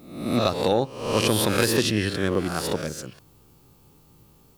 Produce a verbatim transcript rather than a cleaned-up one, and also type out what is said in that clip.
to, o čom som presvedčený, že to viem robiť na sto percent.